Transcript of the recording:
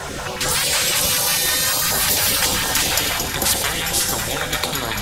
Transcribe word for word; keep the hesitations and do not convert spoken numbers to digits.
Experience the one of a kind